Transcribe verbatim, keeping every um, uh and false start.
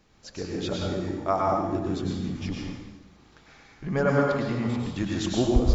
que é de janeiro a abril de dois mil e vinte e um. Primeiramente, queríamos pedir desculpas